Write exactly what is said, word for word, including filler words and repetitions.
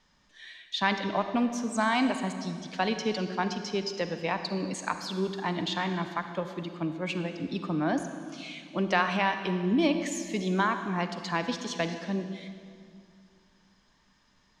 Scheint in Ordnung zu sein. Das heißt, die, die Qualität und Quantität der Bewertung ist absolut ein entscheidender Faktor für die Conversion Rate im E-Commerce und daher im Mix für die Marken halt total wichtig, weil die können